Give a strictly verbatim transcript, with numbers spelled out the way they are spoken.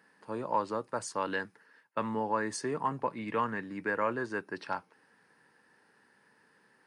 های آزاد و سالم و مقایسه آن با ایران لیبرال ضد چپ